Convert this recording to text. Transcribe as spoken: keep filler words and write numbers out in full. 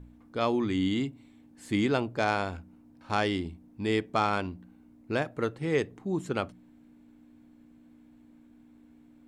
เกาหลีศรีลังกาไทยเนปาลและประเทศผู้สนับ